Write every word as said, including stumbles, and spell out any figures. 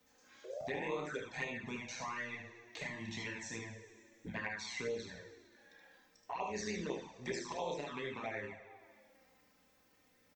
Then go into the Penguin Trian, Kenley Jansen, Max Scherzer. Obviously, no, this call is not made by